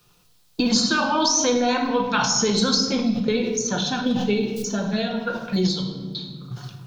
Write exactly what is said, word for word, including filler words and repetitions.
Ils seront célèbres par ses austérités, sa charité, sa verve plaisante.